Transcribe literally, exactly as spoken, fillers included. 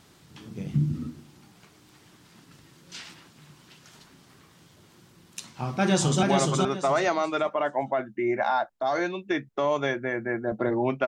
OK， 好，大家手上，大家手上。Bueno, pero te estaba llamando era para compartir. Ah, estaba viendo un TikTok de, de, de, de preguntas